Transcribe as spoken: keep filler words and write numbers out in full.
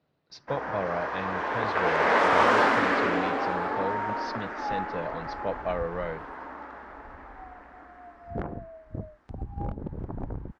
Spotborough and Creswell Girls Council meets in the Goldsmith Centre on Spotborough Road.